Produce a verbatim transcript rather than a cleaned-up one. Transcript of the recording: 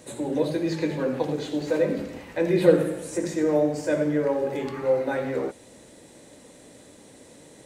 School. Most of these kids were in public school settings, and these are six-year-old, seven-year-old, eight-year-old, nine-year-old.